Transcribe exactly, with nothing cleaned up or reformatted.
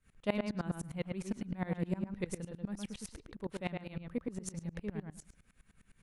James Marsden had recently married a young person of most respectable family and prepossessing appearance.